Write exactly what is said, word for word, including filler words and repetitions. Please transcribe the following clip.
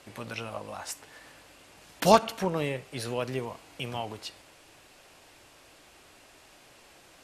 i podržava vlast. Potpuno je izvodljivo i moguće.